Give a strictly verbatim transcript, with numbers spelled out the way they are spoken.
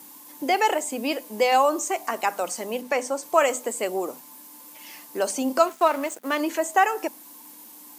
debe recibir de once a catorce mil pesos por este seguro. Los inconformes manifestaron que